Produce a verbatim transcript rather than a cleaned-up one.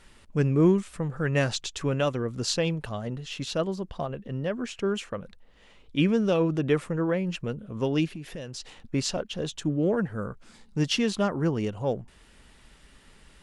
When moved from her nest to another of the same kind, she settles upon it and never stirs from it, even though the different arrangement of the leafy fence be such as to warn her that she is not really at home.